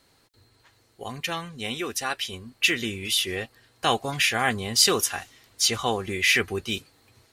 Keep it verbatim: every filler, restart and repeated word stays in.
王章年幼家贫，致力于学，道光十二年秀才，其后屡试不第。